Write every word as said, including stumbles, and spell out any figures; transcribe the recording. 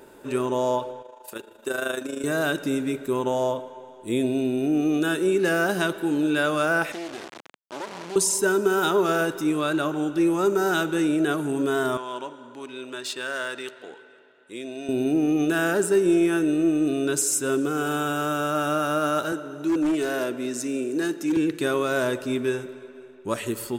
فجرا فالتاليات ذكرا إن إلهكم لواحد رب السماوات والأرض وما بينهما ورب المشارق إنا زينا السماء الدنيا بزينة الكواكب وحفظ